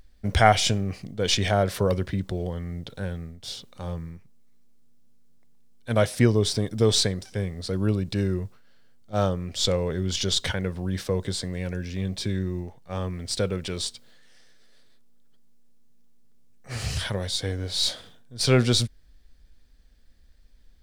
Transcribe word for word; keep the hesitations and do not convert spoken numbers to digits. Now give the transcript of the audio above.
and passion that she had for other people, and and um and I feel those things, those same things. I really do. Um, so it was just kind of refocusing the energy into, um, instead of just, how do I say this? Instead of just